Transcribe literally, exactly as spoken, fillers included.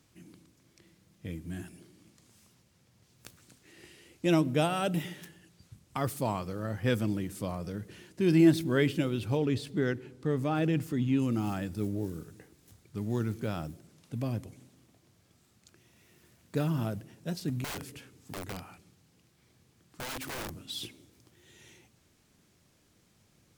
Amen. You know, God, our Father, our Heavenly Father, through the inspiration of His Holy Spirit, provided for you and I the Word, the Word of God, the Bible. God, that's a gift from God for each one of us.